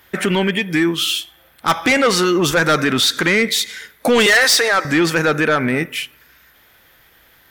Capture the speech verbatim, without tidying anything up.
o nome de Deus. Apenas os verdadeiros crentes conhecem a Deus verdadeiramente.